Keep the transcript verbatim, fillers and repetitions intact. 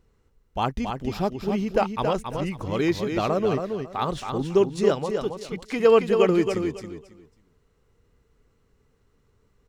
পার্টির পোশাক পরিহিতা আমার স্ত্রী ঘরে এসে দাঁড়ানোয় তাঁর সৌন্দর্যে আমার তো ছিটকে যাওয়ার জোগাড় হয়েছিল।